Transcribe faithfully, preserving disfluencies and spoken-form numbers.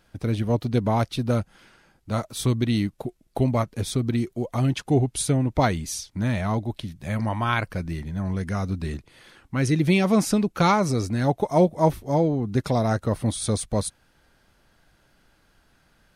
Traz de volta o debate da, da, sobre, combat, sobre a anticorrupção no país, né? É algo que é uma marca dele, né? Um legado dele. Mas ele vem avançando casas, né? Ao, ao, ao, ao declarar que o Afonso Celso possa